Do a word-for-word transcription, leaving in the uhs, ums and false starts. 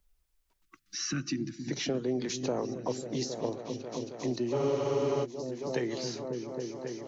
Set in the fictional English town of Eastbourne in the Yorkshire Dales.